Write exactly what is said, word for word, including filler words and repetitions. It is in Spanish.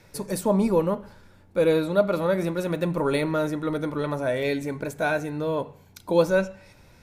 Es, es su amigo, ¿no? Pero es una persona que siempre se mete en problemas, siempre le mete en problemas a él, siempre está haciendo cosas